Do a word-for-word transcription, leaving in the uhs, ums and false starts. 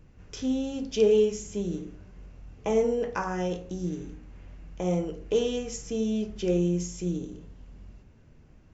T J C, N I E, and A C J C.